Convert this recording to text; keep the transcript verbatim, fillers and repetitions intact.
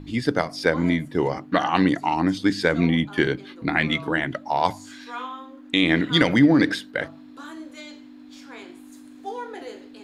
he's about seventy to, a, I mean, honestly, seventy to ninety grand off. And, you know, we weren't expecting